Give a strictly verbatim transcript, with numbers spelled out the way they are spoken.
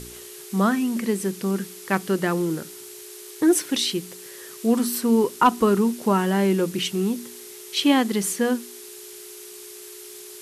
mai încrezător ca totdeauna. În sfârșit, ursul apăru cu alaiul obișnuit și îi adresă